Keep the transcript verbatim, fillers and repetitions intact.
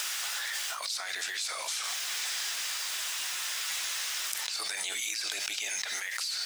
outside of yourself. So then you easily begin to mix